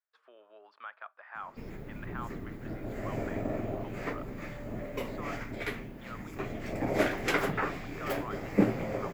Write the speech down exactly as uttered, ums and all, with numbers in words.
Four walls make up the house. In the house represents well-being or culture. So, you know, we, we, we go right.